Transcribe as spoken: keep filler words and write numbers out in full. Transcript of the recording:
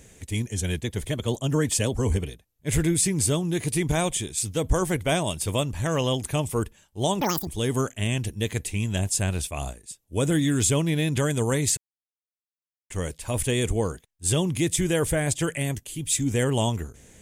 Nicotine is an addictive chemical. Underage sale prohibited. Introducing Zone nicotine pouches, the perfect balance of unparalleled comfort, long-lasting flavor, and nicotine that satisfies. Whether you're zoning in during the race or a tough day at work, Zone gets you there faster and keeps you there longer.